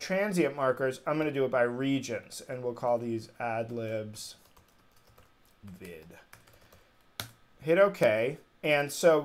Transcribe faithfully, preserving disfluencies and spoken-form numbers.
transient markers, I'm going to do it by regions, and we'll call these adlibs vid. Hit OK. And so